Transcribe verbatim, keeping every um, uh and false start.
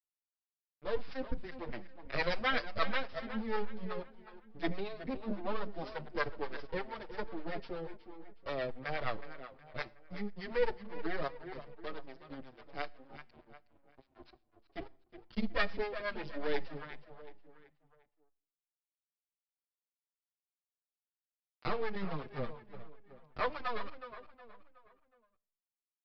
No sympathy for me. And I'm not, I'm not sitting here, you know, demeaning people who want to feel sympathetic for this. Everyone except for Rachel uh, Maddow. Like, you, you made a career out of one of these dudes in the past. Keep that same energy, Rachel. I went in on it, though. I went on it.